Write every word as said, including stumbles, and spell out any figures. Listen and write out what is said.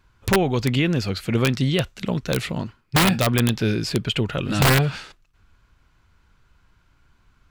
pågått i Guinness också, för det var inte jättelångt därifrån. Nej. Dublin är inte superstort heller. Nej.